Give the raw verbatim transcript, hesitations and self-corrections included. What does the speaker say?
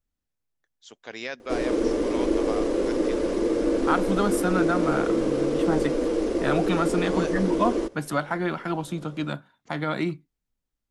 سكريات بقى، ياما شوكولاته بقى وحاجات كده. عارفه ده، بس انا ده ما مش معايا سكه. يعني ممكن مثلا ياكل هو حلو اه، بس تبقى الحاجه حاجه بسيطه كده، حاجه ايه.